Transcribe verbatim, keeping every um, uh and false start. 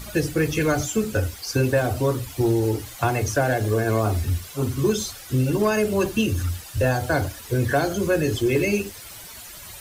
șaptesprezece la sută sunt de acord cu anexarea Groenlandului. În plus, nu are motiv de atac. În cazul Venezuelei,